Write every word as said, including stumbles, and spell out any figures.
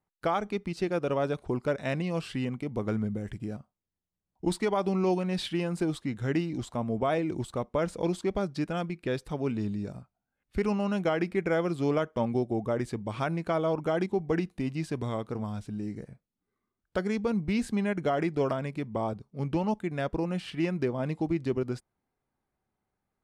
Car के पीछे का दरवाजा खोलकर एनी और श्रियन के बगल में बैठ गया। उसके बाद उन लोगों ने श्रियन से उसकी घड़ी, उसका मोबाइल, उसका पर्स और उसके पास जितना भी कैश था वो ले लिया। फिर उन्होंने गाड़ी के ड्राइवर जोला टोंगो को गाड़ी से बाहर निकाला और गाड़ी को बड़ी तेजी से भगाकर वहां से ले गए। तकरीबन बीस मिनट गाड़ी दौड़ाने के बाद उन दोनों किडनैपरों ने श्रियन देवानी को भी जबरदस्ती